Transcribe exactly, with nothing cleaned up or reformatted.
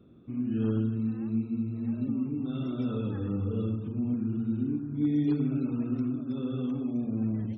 جنات الفردوس